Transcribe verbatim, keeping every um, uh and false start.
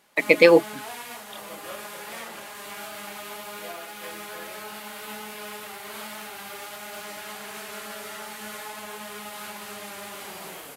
la que te gusta.